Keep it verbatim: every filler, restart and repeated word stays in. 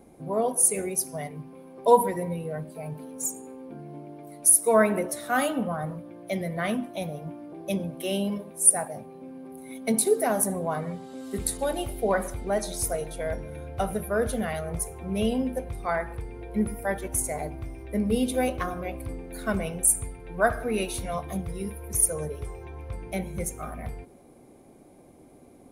World Series win over the New York Yankees, scoring the tying run in the ninth inning in Game seven. In two thousand one, the twenty-fourth legislature of the Virgin Islands named the park in Frederiksted the Midre Almeric Cummings Recreational and Youth Facility in his honor.